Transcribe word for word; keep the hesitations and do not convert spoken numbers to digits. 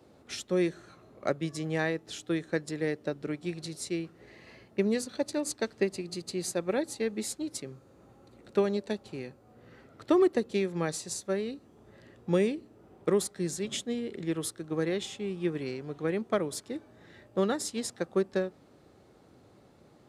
что их объединяет, что их отделяет от других детей. И мне захотелось как-то этих детей собрать и объяснить им, кто они такие. Кто мы такие в массе своей? Мы русскоязычные или русскоговорящие евреи. Мы говорим по-русски, но у нас есть какой-то